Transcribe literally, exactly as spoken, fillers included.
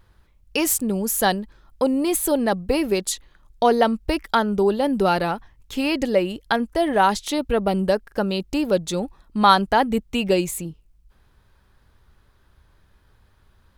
ਇਸ ਨੂੰ ਸੰਨ ਉੱਨੀ ਸੌ ਨੱਬੇ ਵਿੱਚ ਓਲੰਪਿਕ ਅੰਦੋਲਨ ਦੁਆਰਾ ਖੇਡ ਲਈ ਅੰਤਰਰਾਸ਼ਟਰੀ ਪ੍ਰਬੰਧਕ ਕਮੇਟੀ ਵਜੋਂ ਮਾਨਤਾ ਦਿੱਤੀ ਗਈ ਸੀ।